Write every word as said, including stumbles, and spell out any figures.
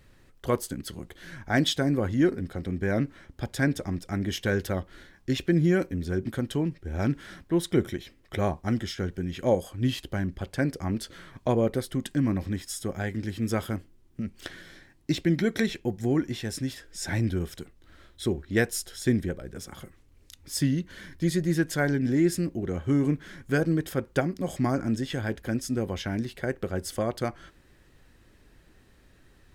Trotzdem zurück. Einstein war hier im Kanton Bern Patentamtangestellter. Ich bin hier im selben Kanton, Bern, bloß glücklich. Klar, angestellt bin ich auch, nicht beim Patentamt, aber das tut immer noch nichts zur eigentlichen Sache. Hm. Ich bin glücklich, obwohl ich es nicht sein dürfte. So, jetzt sind wir bei der Sache. Sie, die Sie diese Zeilen lesen oder hören, werden mit verdammt nochmal an Sicherheit grenzender Wahrscheinlichkeit bereits Vater